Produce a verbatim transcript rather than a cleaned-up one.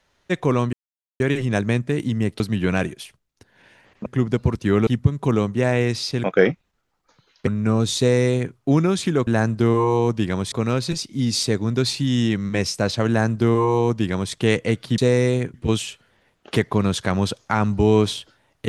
de Colombia originalmente y Miectos Millonarios. El club deportivo, el equipo en Colombia es el... Ok. No sé, uno, si lo hablando, digamos, conoces, y segundo, si me estás hablando, digamos, que equipos que conozcamos ambos